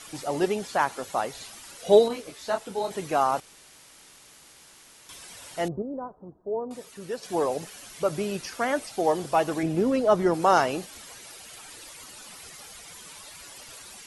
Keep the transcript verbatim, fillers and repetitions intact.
a living sacrifice, holy, acceptable unto God. And be not conformed to this world, but be transformed by the renewing of your mind,